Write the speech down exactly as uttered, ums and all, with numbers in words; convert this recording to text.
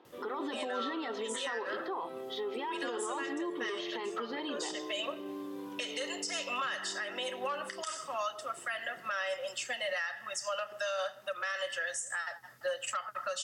Grozę położenia zwiększało i to, że wiatr rozmiótł do szczętu zeribę. It didn't take much. I made one phone call to a friend of mine in Trinidad, who is one of the, the managers at the tropical